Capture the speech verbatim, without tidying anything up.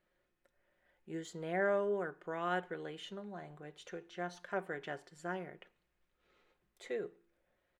Use narrow or broad relational language to adjust coverage as desired. Two,